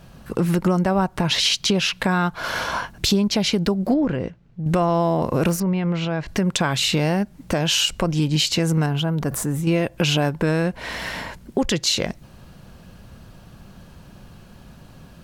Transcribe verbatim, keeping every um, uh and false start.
wyglądała ta ścieżka pięcia się do góry? Bo rozumiem, że w tym czasie też podjęliście z mężem decyzję, żeby uczyć się.